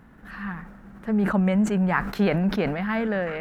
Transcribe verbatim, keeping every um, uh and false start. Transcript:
ค่ะถ้ามีคอมเมนต์จริงอยากเขียนเขียนไว้ให้เลย